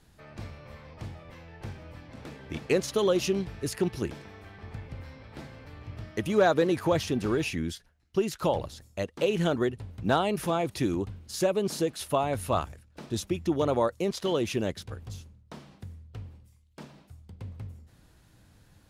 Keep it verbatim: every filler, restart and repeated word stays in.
The installation is complete. If you have any questions or issues, please call us at eight hundred, nine five two, seven six five five to speak to one of our installation experts.